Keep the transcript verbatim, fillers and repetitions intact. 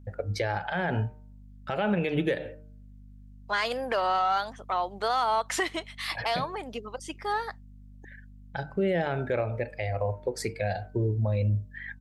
kerjaan. Kakak main game juga? Main dong, Roblox. Emang main game apa sih, Kak? Aku ya hampir-hampir kayak Roblox sih, Kak. Aku main